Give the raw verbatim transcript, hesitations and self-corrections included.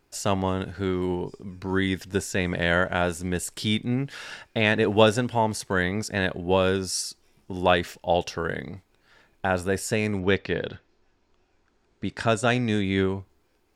someone who breathed the same air as Miss Keaton, and it was in Palm Springs, and it was life-altering. As they say in Wicked, because I knew you,